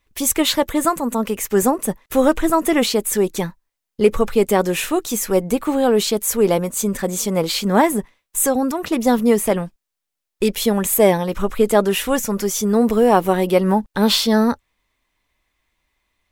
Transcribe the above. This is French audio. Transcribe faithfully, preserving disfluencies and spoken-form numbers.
puisque je serai présente en tant qu'exposante pour représenter le shiatsu équin. Les propriétaires de chevaux qui souhaitent découvrir le shiatsu et la médecine traditionnelle chinoise seront donc les bienvenus au salon. Et puis on le sait, hein, les propriétaires de chevaux sont aussi nombreux à avoir également un chien,